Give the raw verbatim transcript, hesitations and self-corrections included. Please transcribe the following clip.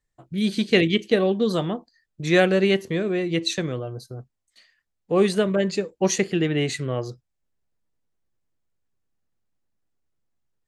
Bir iki kere git gel olduğu zaman ciğerleri yetmiyor ve yetişemiyorlar mesela. O yüzden bence o şekilde bir değişim lazım.